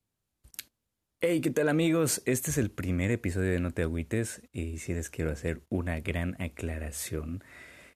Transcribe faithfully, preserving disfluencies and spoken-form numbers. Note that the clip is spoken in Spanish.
Hey, ¿qué tal amigos? Este es el primer episodio de No te agüites y sí les quiero hacer una gran aclaración.